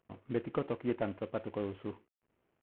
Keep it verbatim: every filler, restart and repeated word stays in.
Betiko tokietan topatuko duzu.